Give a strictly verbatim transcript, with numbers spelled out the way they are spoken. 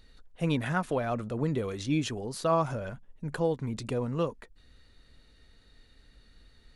hanging halfway out of the window as usual, saw her and called me to go and look.